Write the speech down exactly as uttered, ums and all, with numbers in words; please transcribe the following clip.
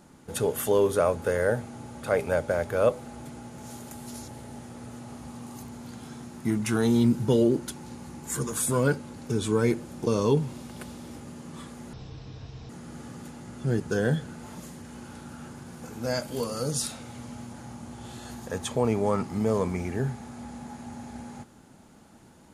until it flows out there. Tighten that back up. Your drain bolt for the front is right low. Right there. And that was a twenty-one millimeter.